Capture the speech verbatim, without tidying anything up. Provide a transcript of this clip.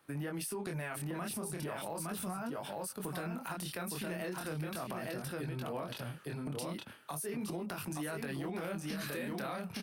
Die haben mich so genervt. Die manchmal so sind, die auch manchmal sind die auch ausgefallen. Und dann hatte ich ganz viele ältere Mitarbeiter, ältere Mitarbeiter dort. Und die, aus irgendeinem Grund dachten sie, ja, der Junge, der da,